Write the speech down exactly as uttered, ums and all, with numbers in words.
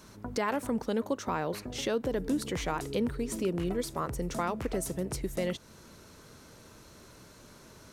Data from clinical trials showed that a booster shot increased the immune response in trial participants who finished